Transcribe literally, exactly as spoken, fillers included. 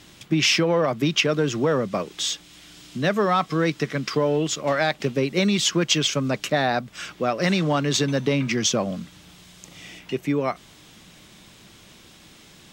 Be sure of each other's whereabouts. Never operate the controls or activate any switches from the cab while anyone is in the danger zone. If you are